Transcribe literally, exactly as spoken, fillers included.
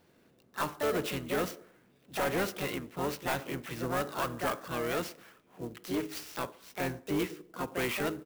After the changes, judges can impose life imprisonment on drug couriers who give substantive cooperation